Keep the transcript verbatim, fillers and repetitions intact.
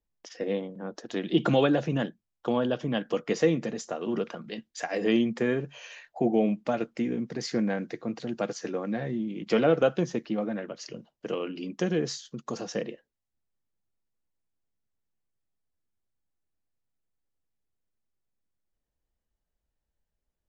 Sí, no, terrible. ¿Y cómo ves la final? ¿Cómo ves la final? Porque ese Inter está duro también. O sea, ese Inter jugó un partido impresionante contra el Barcelona y yo la verdad pensé que iba a ganar el Barcelona, pero el Inter es cosa seria.